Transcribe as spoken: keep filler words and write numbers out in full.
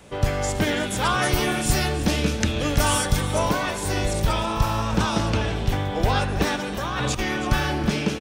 Spirits are using me, larger voices calling. What heaven brought you and me.